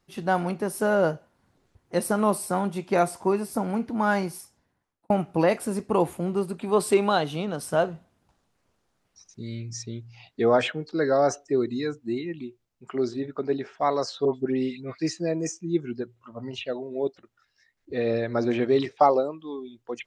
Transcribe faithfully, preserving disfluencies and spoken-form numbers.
te dá muito essa, essa noção de que as coisas são muito mais complexas e profundas do que você imagina, sabe? Sim, sim. Eu acho muito legal as teorias dele, inclusive quando ele fala sobre, não sei se não é nesse livro, de- provavelmente em algum outro, é, mas eu já vi ele falando em